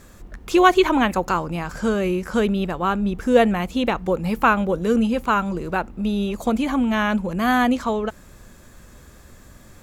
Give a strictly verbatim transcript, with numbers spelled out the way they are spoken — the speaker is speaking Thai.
ที่ว่าที่ทำงานเก่าๆเนี่ยเคยเคยมีแบบว่ามีเพื่อนไหมที่แบบบ่นให้ฟังบ่นเรื่องนี้ให้ฟังหรือแบบมีคนที่ทำงานหัวหน้านี่เขา